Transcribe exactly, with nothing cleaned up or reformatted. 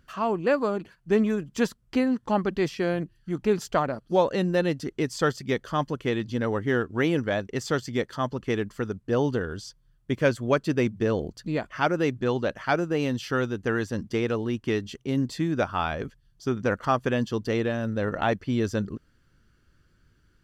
how level, then you just kill competition, you kill startups. Well, and then it it starts to get complicated. You know, we're here at reInvent. It starts to get complicated for the builders because what do they build? Yeah. How do they build it? How do they ensure that there isn't data leakage into the Hive so that their confidential data and their I P isn't